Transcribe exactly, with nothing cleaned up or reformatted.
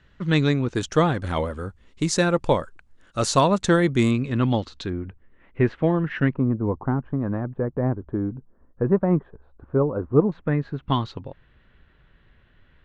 Mingling with his tribe, however, he sat apart, a solitary being in a multitude, his form shrinking into a crouching and abject attitude, as if anxious to fill as little space as possible.